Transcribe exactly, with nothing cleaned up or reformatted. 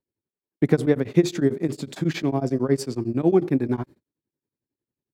because we have a history of institutionalizing racism. No one can deny it.